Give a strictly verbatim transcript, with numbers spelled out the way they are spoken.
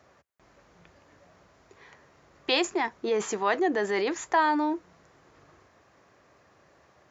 песня я сегодня до зари встану